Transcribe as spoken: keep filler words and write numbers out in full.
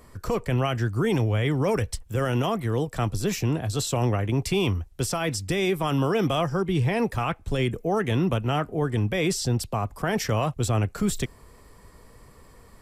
Cook and Roger Greenaway wrote it, their inaugural composition as a songwriting team. Besides Dave on marimba, Herbie Hancock played organ but not organ bass since Bob Cranshaw was on acoustic.